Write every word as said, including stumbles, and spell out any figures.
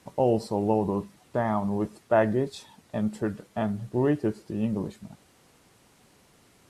Also loaded down with baggage, entered and greeted the Englishman.